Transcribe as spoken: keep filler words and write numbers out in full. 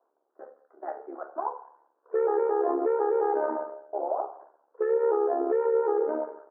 Just let it do once more. Or